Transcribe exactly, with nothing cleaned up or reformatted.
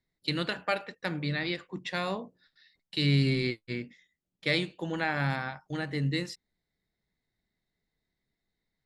que en otras partes también había escuchado que, que hay como una, una tendencia